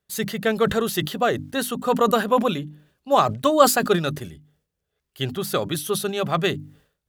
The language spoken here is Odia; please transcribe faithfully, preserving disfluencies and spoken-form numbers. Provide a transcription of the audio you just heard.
ଶିକ୍ଷିକାଙ୍କଠାରୁ ଶିଖିବା ଏତେ ସୁଖପ୍ରଦ ହେବ ବୋଲି ମୁଁ ଆଦୌ ଆଶା କରିନଥିଲି, କିନ୍ତୁ ସେ ଅବିଶ୍ୱସନୀୟ ଭାବେ